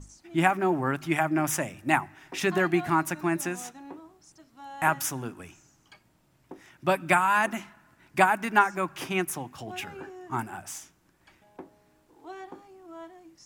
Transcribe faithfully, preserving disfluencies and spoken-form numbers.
You have no worth. You have no say. Now, should there be consequences? Absolutely. But God, God did not go cancel culture on us.